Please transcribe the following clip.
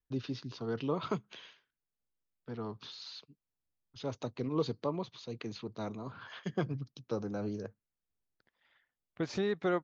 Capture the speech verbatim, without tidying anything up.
difícil saberlo, pero pues, o sea, hasta que no lo sepamos, pues hay que disfrutar, ¿no? Un poquito de la vida. Pues sí, pero